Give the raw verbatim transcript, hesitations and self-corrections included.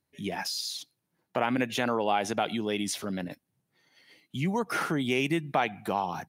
Yes. But I'm going to generalize about you ladies for a minute. You were created by God